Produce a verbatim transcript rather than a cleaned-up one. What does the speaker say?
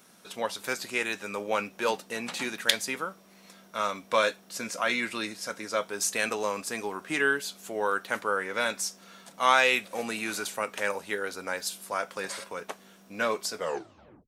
It's more sophisticated than the one built into the transceiver. Um, but since I usually set these up as standalone single repeaters for temporary events, I only use this front panel here as a nice flat place to put notes about